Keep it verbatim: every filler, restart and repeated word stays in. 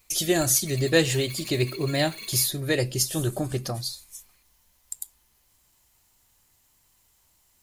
Il esquivait ainsi le débat juridique avec Omer qui soulevait la question de compétence.